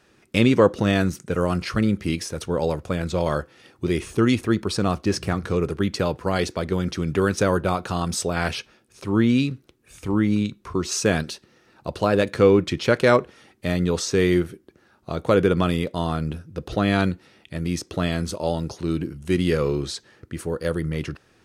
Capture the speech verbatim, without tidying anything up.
Any of our plans that are on Training Peaks, that's where all our plans are, with a thirty-three percent off discount code of the retail price by going to endurancehour.com slash three three percent. Apply that code to checkout, and you'll save uh, quite a bit of money on the plan. And these plans all include videos before every major.